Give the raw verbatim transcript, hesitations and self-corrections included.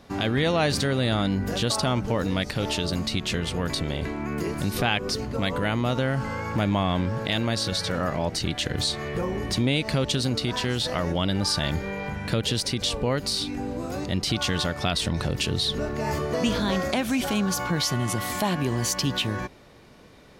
I realized early on just how important my coaches and teachers were to me. In fact, my grandmother, my mom, and my sister are all teachers. To me, coaches and teachers are one and the same. Coaches teach sports, and teachers are classroom coaches. Behind every famous person is a fabulous teacher.